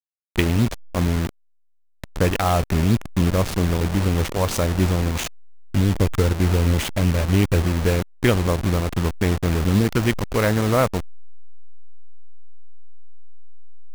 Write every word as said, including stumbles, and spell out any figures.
tény, ami egy áltény, amire azt mondja, hogy bizonyos ország, bizonyos munkakör, bizonyos ember létezik, de pillanatban tudok tényleg, hogy ez nem létezik, akkor engem az elfog